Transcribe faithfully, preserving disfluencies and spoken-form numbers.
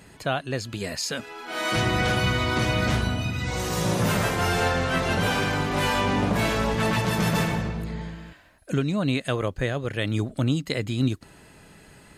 l'S B S. L-Unjoni Ewropea u r-Renju Unit qegħdin